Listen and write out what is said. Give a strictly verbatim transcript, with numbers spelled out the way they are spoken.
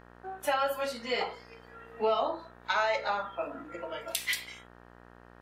Tell us what you did. Well, I, uh, hold on, let me go back up.